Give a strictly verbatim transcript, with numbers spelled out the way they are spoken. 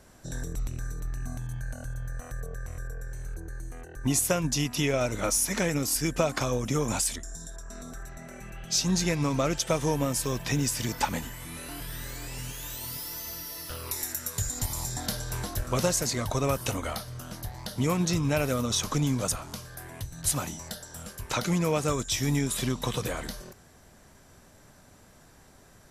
日産 ジーティーアール が世界のスーパーカーを凌駕する。新次元のマルチパフォーマンスを手にするために、私たちがこだわったのが日本人ならではの職人技、つまり匠の技を注入することである。